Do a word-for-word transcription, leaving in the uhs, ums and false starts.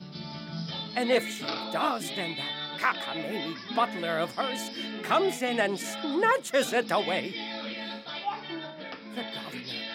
And if she does, then that cockamamie butler of hers comes in and snatches it away. The governor